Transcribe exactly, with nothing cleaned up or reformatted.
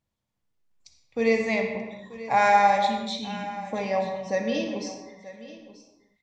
Por exemplo, a gente foi em alguns amigos